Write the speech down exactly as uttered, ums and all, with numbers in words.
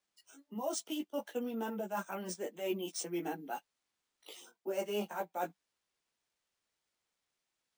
Most people can remember the hands that they need to remember, where they had bad